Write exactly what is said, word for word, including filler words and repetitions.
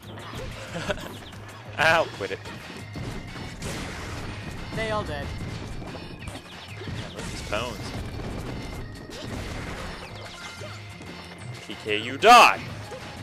Out with it. They all dead. Yeah, look at these bones. P K, you die!